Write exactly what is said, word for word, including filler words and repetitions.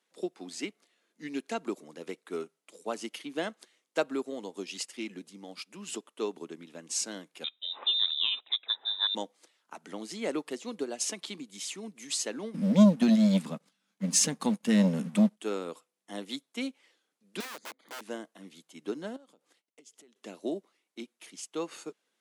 proposé une table ronde avec euh, trois écrivains. Table ronde enregistrée le dimanche douze octobre deux mille vingt-cinq à Blanzy à l'occasion de la cinquième édition du salon Mine de Livres. Une cinquantaine d'auteurs invités, deux écrivains invités d'honneur, Estelle Tarot et Christophe